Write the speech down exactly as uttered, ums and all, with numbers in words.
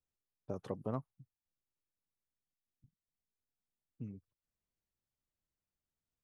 بتاعت ربنا. مم.